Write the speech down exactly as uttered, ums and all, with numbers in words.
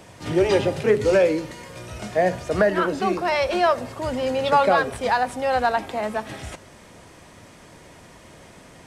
Signorina, c'ha freddo lei? Eh? Sta meglio no, così? Dunque, io, scusi, mi rivolgo anzi alla signora dalla chiesa.